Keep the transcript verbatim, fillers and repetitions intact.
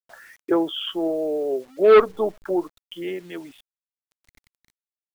Eu sou gordo porque meu